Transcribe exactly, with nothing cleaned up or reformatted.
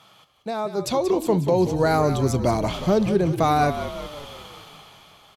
Now, the total from both rounds was about one hundred five